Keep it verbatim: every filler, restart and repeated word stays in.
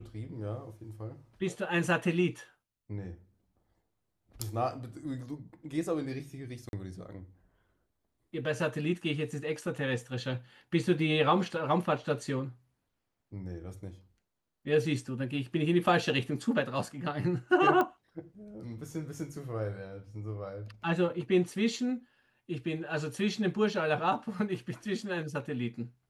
betrieben, ja, auf jeden Fall. Bist du ein Satellit? Nee. Nah, du gehst aber in die richtige Richtung, würde ich sagen. Ja, bei Satellit gehe ich jetzt ins Extraterrestrische. Bist du die Raumsta Raumfahrtstation? Nee, das nicht. Ja, siehst du, dann gehe ich, bin ich in die falsche Richtung, zu weit rausgegangen. Ein bisschen, bisschen zu weit, ja, ein bisschen zu weit. Also ich bin zwischen, ich bin also zwischen dem Burj Al Arab und ich bin zwischen einem Satelliten.